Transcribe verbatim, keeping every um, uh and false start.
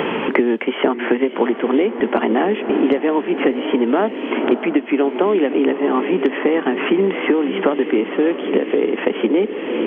que Christian faisait pour les tournées de parrainage. Il avait envie de faire du cinéma et puis depuis longtemps il avait, il avait envie de faire un film sur l'histoire de P S E qui l'avait fasciné.